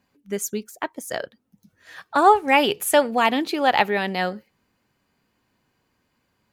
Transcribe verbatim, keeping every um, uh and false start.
this week's episode. All right. So why don't you let everyone know